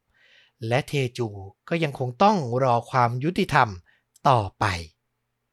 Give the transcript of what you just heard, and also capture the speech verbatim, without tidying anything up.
และเทจูก็ยังคงต้องรอความยุติธรรมต่อไป